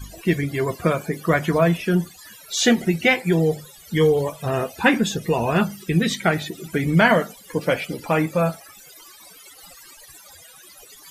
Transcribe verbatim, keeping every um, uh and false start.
giving you a perfect graduation. Simply get your your uh, paper supplier. In this case, it would be Marrott Professional Paper.